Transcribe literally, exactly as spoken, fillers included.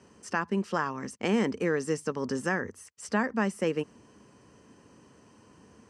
stopping flowers, and irresistible desserts. Start by saving